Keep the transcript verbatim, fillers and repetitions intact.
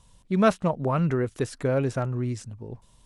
You must not wonder if this girl is unreasonable.